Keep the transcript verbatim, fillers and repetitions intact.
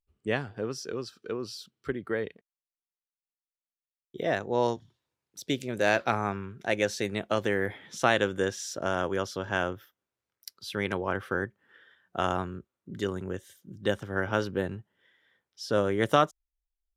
Yeah, it was it was it was pretty great. Yeah, well, speaking of that, um, I guess in the other side of this, uh, we also have Serena Waterford, um, dealing with the death of her husband. So your thoughts